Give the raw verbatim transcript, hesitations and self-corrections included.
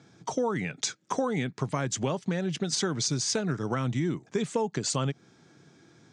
Corient. Corient provides wealth management services centered around you. They focus on